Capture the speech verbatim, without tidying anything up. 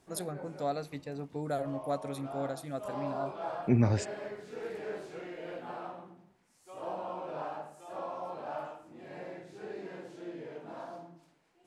se juegan con todas las fichas, eso puede durar uno cuatro o cinco horas y no ha terminado. No, es-